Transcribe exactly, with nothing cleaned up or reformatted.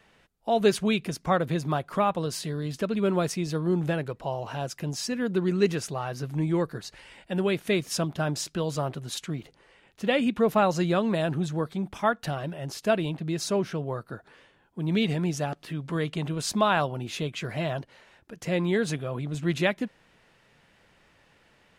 All this week, as part of his Micropolis series, W N Y C's Arun Venugopal has considered the religious lives of New Yorkers and the way faith sometimes spills onto the street. Today, he profiles a young man who's working part-time and studying to be a social worker. When you meet him, he's apt to break into a smile when he shakes your hand, but ten years ago, he was rejected